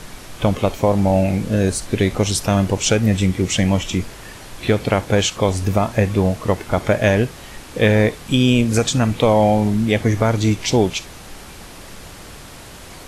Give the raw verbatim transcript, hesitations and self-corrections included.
tą platformą, z której korzystałem poprzednio, dzięki uprzejmości Piotra Peszko z dwa edu kropka pe el i zaczynam to jakoś bardziej czuć.